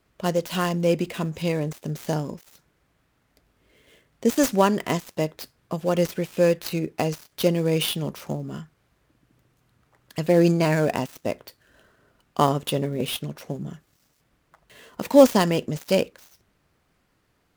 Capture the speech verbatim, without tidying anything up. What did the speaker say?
by the time they become parents themselves. This is one aspect of what is referred to as generational trauma, a very narrow aspect of generational trauma. Of course, I make mistakes.